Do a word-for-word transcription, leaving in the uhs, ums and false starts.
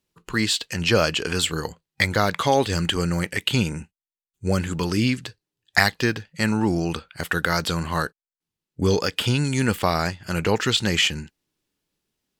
priest and judge of Israel, and God called him to anoint a king, one who believed, acted, and ruled after God's own heart. Will a king unify an adulterous nation?